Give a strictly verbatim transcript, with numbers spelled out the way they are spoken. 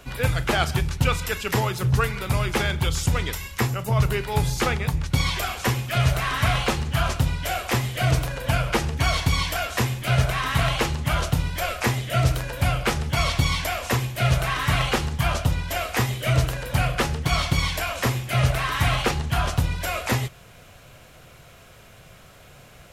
In a casket, just get your boys and bring the noise and just swing it. And party people, sing it. Go, go, right. Go, go, go, go, go, go, go, right. Go, go, go, go, go, go, go, right. Go, go, go, go, go, go, go, right. Go, go.